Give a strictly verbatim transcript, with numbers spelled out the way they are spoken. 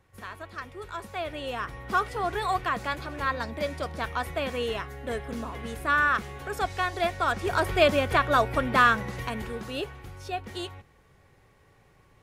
สถานทูตออสเตรเลียทอล์กโชว์เรื่องโอกาสการทำงานหลังเรียนจบจากออสเตรเลียโดยคุณหมอวีซ่าประสบการณ์เรียนต่อที่ออสเตรเลียจากเหล่าคนดังแอนดรูว์ บิฟ เชฟอิก